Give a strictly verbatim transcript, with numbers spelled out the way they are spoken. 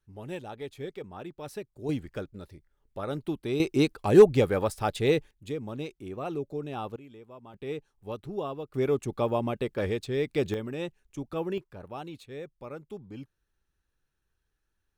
મને લાગે છે કે મારી પાસે કોઈ વિકલ્પ નથી, પરંતુ તે એક અયોગ્ય વ્યવસ્થા છે જે મને એવા લોકોને આવરી લેવા માટે વધુ આવકવેરો ચૂકવવા માટે કહે છે કે જેમણે ચૂકવણી કરવાની છે પરંતુ બિલકુલ